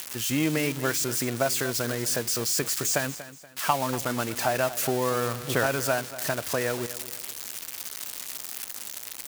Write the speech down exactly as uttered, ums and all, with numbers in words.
did you make versus the investors? I know you said so six percent. How long is my money tied up for? Sure. How does that kind of play out with?